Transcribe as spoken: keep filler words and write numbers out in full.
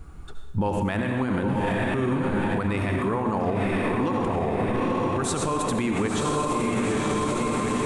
Both men and women, who, when they had grown old, looked old, were supposed to be witches.